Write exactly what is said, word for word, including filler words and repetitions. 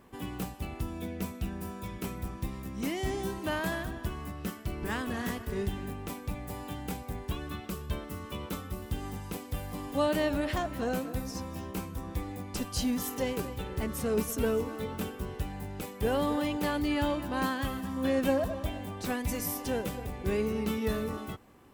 You, my brown-eyed girl, whatever happens to Tuesday and so slow, going down the old mine with a transistor radio.